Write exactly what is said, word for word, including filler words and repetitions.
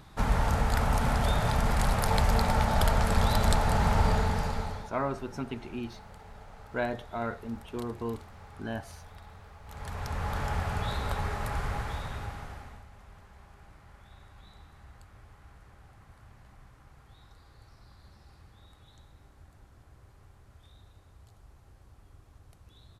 Sorrows with something to eat. Bread are endurable less.